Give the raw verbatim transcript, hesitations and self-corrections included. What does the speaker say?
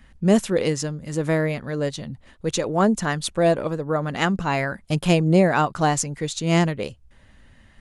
Mithraism is a variant religion, which at one time spread over the Roman Empire and came near outclassing Christianity.